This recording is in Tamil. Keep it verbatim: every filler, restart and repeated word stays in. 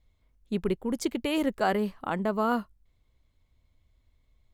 இப்படி குடிச்சுக்கிட்டே இருக்காரே, ஆண்டவா.